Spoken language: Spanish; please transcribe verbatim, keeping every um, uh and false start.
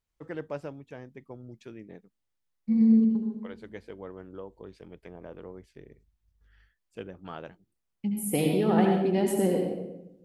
Lo que le pasa a mucha gente con mucho dinero. Por eso es que se vuelven locos y se meten a la droga y se, se desmadran. ¿En serio? ¿Hay videos de